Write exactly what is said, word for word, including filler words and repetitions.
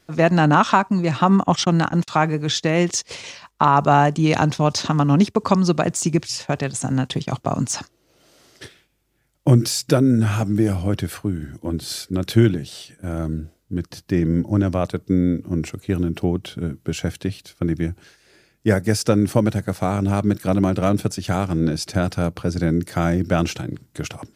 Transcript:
werden da nachhaken. Wir haben auch schon eine Anfrage gestellt, aber die Antwort haben wir noch nicht bekommen. Sobald es die gibt, hört ihr das dann natürlich auch bei uns. Und dann haben wir heute früh uns natürlich ähm, mit dem unerwarteten und schockierenden Tod äh, beschäftigt, von dem wir ja gestern Vormittag erfahren haben. Mit gerade mal dreiundvierzig Jahren ist Hertha-Präsident Kai Bernstein gestorben.